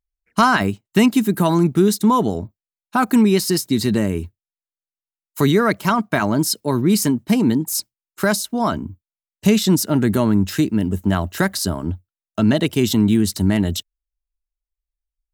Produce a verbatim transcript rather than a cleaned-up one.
Hi, thank you for calling Boost Mobile. How can we assist you today? For your account balance or recent payments, press one. Patients undergoing treatment with naltrexone, a medication used to manage